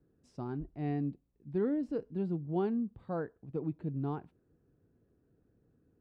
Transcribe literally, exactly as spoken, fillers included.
sun, and there is a there's a one part that we could not